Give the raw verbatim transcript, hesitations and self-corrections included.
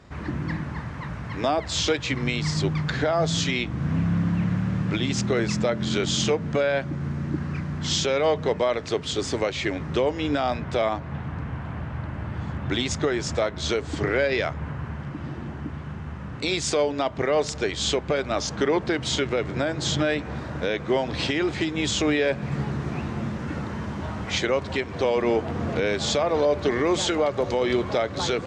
Na trzecim miejscu Kashi. Blisko jest także Chopin. Szeroko bardzo przesuwa się Dominanta. Blisko jest także Freya. I są na prostej Chopina skróty przy wewnętrznej. Gon Hill finiszuje. Środkiem toru Charlotte ruszyła do boju także w